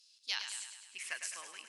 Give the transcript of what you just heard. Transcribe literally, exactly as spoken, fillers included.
Yes, he said slowly.